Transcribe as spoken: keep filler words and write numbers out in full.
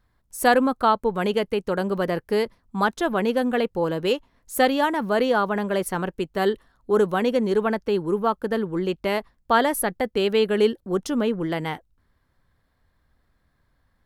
சருமக் காப்பு வணிகத்தைத் தொடங்குவதற்கு மற்ற வணிகங்களைப் போலவே, சரியான வரி ஆவணங்களை சமர்ப்பித்தல், ஒரு வணிக நிறுவனத்தை உருவாக்குதல் உள்ளிட்ட பல சட்டத் தேவைகளில் ஒற்றுமை உள்ளன.